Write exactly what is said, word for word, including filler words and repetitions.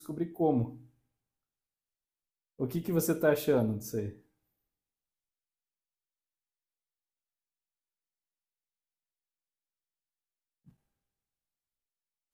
descobrir como. O que que você tá achando disso aí?